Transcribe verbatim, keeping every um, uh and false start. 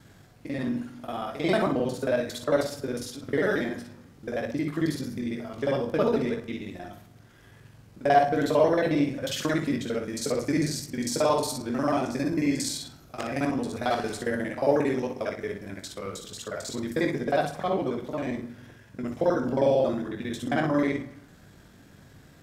in uh, animals that express this variant that decreases the availability of B D N F, that there's already a shrinkage of these. So if these, these cells, the neurons in these uh, animals that have this variant already look like they've been exposed to stress. So we think that that's probably playing an important role in reduced memory,